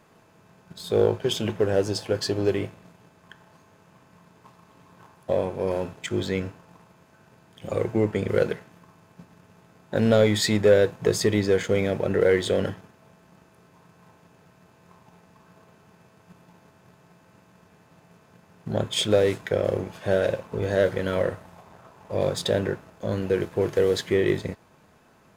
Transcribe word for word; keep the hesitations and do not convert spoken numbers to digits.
So Crystal Liquid has this flexibility of um, choosing or grouping rather. And now you see that the cities are showing up under Arizona. Much like uh, we've ha we have in our uh, standard on the report that was created using